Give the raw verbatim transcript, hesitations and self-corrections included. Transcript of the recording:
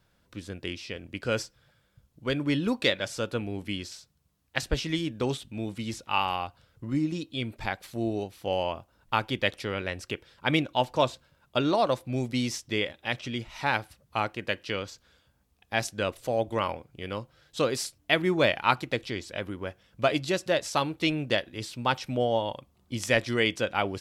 presentation, because when we look at a certain movies, especially those movies are really impactful for architectural landscape. I mean, of course, a lot of movies, they actually have architectures as the foreground, you know. So it's everywhere. Architecture is everywhere. But it's just that something that is much more exaggerated, I would